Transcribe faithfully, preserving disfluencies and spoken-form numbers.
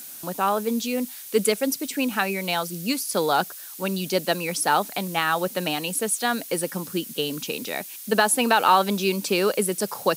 With Olive and June, the difference between how your nails used to look when you did them yourself and now with the Mani system is a complete game changer. The best thing about Olive and June too is it's a quick